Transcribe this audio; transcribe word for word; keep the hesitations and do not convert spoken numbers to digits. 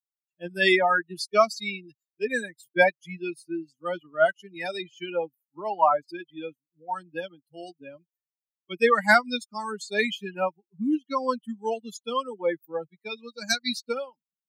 and they are discussing, they didn't expect Jesus' resurrection. Yeah, they should have realized it. Jesus warned them and told them. But they were having this conversation of who's going to roll the stone away for us, because it was a heavy stone.